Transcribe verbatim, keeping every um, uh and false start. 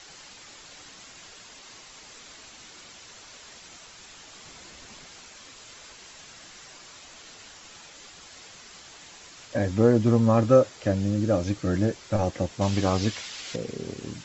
Evet, böyle durumlarda kendimi birazcık böyle rahatlatmam, birazcık e,